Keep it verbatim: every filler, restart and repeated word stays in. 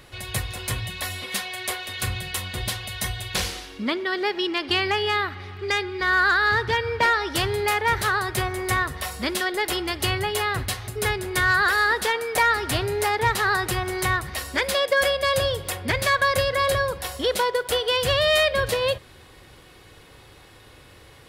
ನನ್ನೊಲವಿನ ಗೆಳೆಯ ನನ್ನ ಗಂಡ ಎಲ್ಲರ ಹಾಗಲ್ಲ, ನನ್ನೊಲವಿನ ಗೆಳೆಯ ನನ್ನ ಗಂಡ ಎಲ್ಲರ ಹಾಗಲ್ಲ. ನನ್ನೆದುರಿನಲ್ಲಿ ನನ್ನವರಿರಲು ಈ ಬದುಕಿಗೆ ಏನು ಬೇಕು.